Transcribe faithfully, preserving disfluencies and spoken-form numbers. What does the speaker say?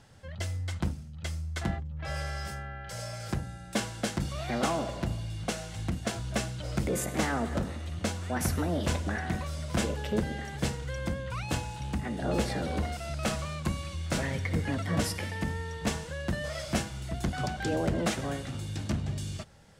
Hello. This album was made by Kid and also by Kuba Peskin. Hope you will enjoy.